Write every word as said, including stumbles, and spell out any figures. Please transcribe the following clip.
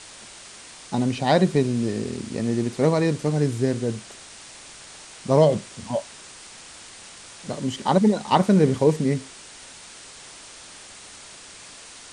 انا مش عارف ال... يعني اللي بيتفرجوا عليه بيتفرجوا عليه ازاي بجد. ده رعب. اه. لا مش عارف، انا عارف ان اللي بيخوفني ايه.